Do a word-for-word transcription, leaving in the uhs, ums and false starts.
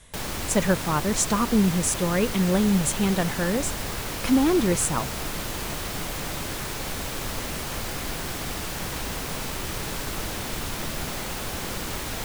said her father, stopping his story and laying his hand on hers. "Command yourself."